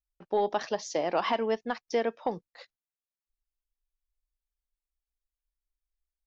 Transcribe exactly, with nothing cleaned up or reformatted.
bob achlysur oherwydd natur y pwnc.